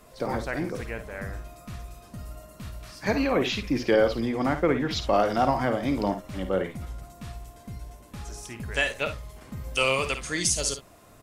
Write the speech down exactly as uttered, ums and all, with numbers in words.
Four seconds angle. to get there. How do you always shoot these guys when you when I go to your spot and I don't have an angle on anybody? It's a secret. That, the, the the priest has a